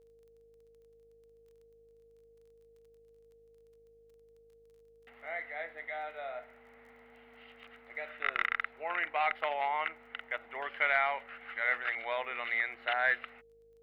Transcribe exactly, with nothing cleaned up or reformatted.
Alright guys, I got uh, I got the warming box all on, got the door cut out, got everything welded on the inside.